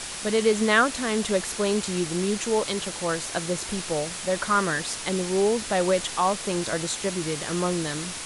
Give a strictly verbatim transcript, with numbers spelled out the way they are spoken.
But it is now time to explain to you the mutual intercourse of this people, their commerce, and the rules by which all things are distributed among them.